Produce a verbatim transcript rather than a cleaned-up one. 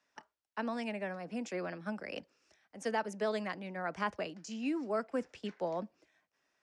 I'm only going to go to my pantry when I'm hungry. And so that was building that new neural pathway. Do you work with people